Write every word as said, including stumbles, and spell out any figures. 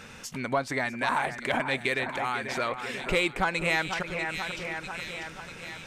once again not gonna get it done. So Cade Cunningham